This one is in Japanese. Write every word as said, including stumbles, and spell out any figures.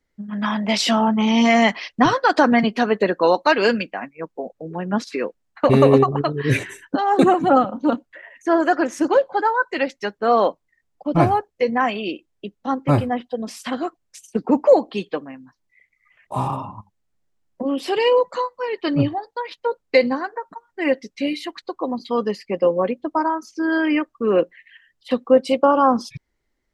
なんでしょうね。何のために食べてるかわかるみたいによく思いますよ。へえ。そう、だからすごいこだわってる人と、こはい。だわってない一般はい。的な人の差がすごく大きいと思います。あうん、それを考えるとあ。はい。日本の人ってなんだかんだ言って定食とかもそうですけど、割とバランスよく食事バランス